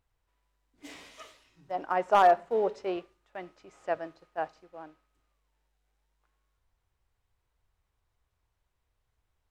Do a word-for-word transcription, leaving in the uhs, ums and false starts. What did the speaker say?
Then Isaiah forty, twenty-seven to thirty-one.